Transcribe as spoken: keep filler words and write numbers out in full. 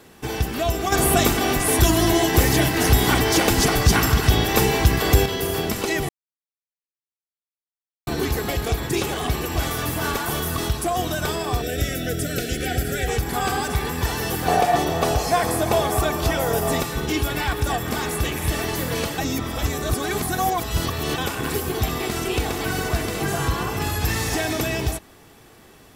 No one say school pigeon. Cha cha cha. If we can make a deal, told it all, and in return you got a credit card. Maximum security, even after plastic. Are you playing this? You sit on. We can make a deal. Gentlemen.